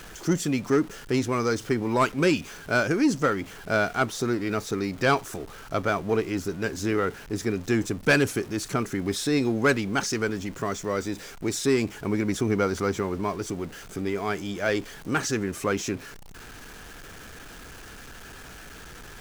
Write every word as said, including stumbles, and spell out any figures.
scrutiny group. He's one of those people like me uh, who is very uh, absolutely and utterly doubtful about what it is that net zero is going to do to benefit this country. We're seeing already massive energy price rises. We're seeing, and we're going to be talking about this later on with Mark Littlewood from the I E A, massive inflation.